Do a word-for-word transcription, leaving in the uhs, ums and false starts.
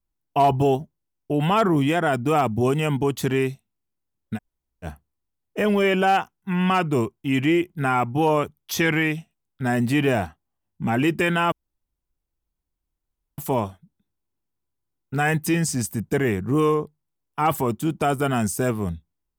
Ọ bụ Umaru Yar'Adua bụ onye mbụ chịrị Naịjirịa? Enweela mmadụ iri na abụọ chịrị Naịjirịa malite n'afọ nineteen sixty-three ruo afọ two thousand seven.